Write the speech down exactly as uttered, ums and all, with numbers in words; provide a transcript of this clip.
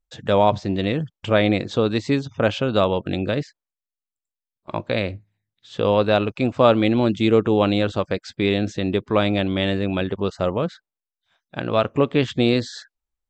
DevOps engineer trainee. So this is fresher job opening, guys. Okay. So they are looking for minimum zero to one years of experience in deploying and managing multiple servers. And work location is